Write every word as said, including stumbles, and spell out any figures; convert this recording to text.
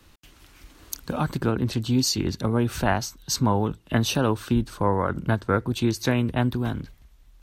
The article introduces a very fast, small, and shallow feed-forward network which is trained end-to-end.